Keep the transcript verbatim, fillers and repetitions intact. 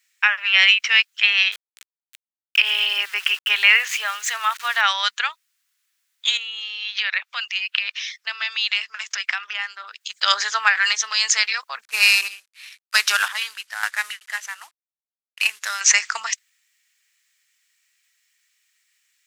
había dicho de que, eh, de que, que le decía un semáforo a otro. Y yo respondí de que no me mires, me estoy cambiando. Y todos se tomaron eso muy en serio porque pues yo los había invitado acá a mi casa, ¿no? Entonces, como